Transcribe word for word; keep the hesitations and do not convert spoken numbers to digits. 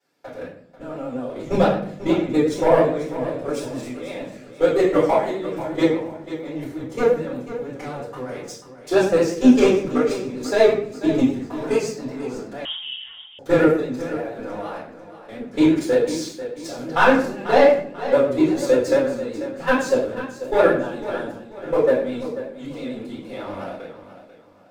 No, no, no. You might need to get as far away from that person as you can. But if your heart, if you forgive and you forgive them with God's grace, just as He gave you grace to be saved, He gave you grace to deal with bad, better things that happen in life. And Peter said, seven times a day. No, Jesus said seven days. Times seven. What are nine times? What that means, you can't even keep count of it.